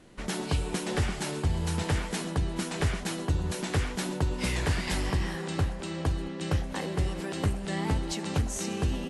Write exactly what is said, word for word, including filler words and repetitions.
I never think that you can see.